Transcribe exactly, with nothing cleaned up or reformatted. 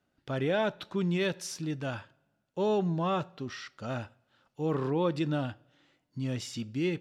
Порядку нет следа. О, матушка, о, родина, не о себе